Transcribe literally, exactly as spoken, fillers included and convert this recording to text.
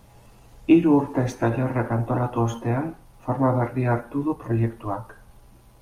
Hiru urtez tailerrak antolatu ostean, forma berria hartu du proiektuak.